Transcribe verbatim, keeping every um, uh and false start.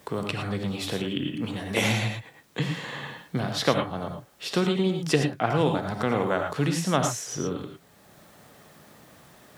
僕は基本的に一人身なんでまあしかもあの一人身じゃあろうがなかろうがクリスマス